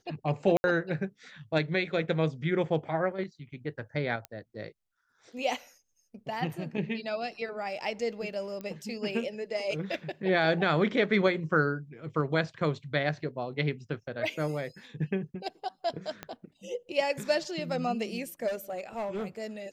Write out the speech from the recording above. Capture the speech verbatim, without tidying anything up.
a four, like make like the most beautiful parlay so you could get the payout that day. Yeah. That's, a, you know what? You're right. I did wait a little bit too late in the day. Yeah, no, we can't be waiting for for West Coast basketball games to finish. No way. Yeah, especially if I'm on the East Coast. Like, oh my goodness,